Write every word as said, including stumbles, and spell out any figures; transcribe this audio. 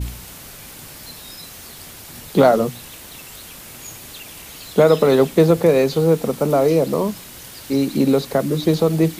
Claro, claro, pero yo pienso que de eso se trata la vida, ¿no? Y, y los cambios sí son difíciles.